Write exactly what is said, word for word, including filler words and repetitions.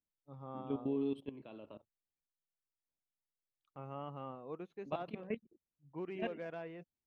जो हाँ वो उसने निकाला था। हाँ हाँ, और उसके साथ बाकी में भाई गुरी यार, वगैरह ये